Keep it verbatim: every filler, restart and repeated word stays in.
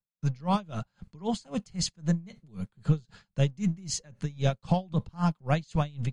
the driver, but also a test for the network, because they did this at the uh, Calder Park Raceway in Victoria.